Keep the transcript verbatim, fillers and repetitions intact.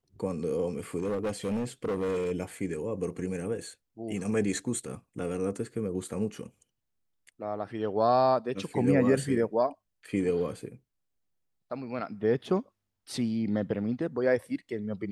Cuando me fui de vacaciones probé la fideuá por primera vez y no Uf, me disgusta. La verdad es que me gusta mucho. la, la fideuá. De La hecho, comí fideuá, ayer sí. fideuá. Fideuá, sí. Está muy buena. De hecho, si me permite, voy a decir que en mi opinión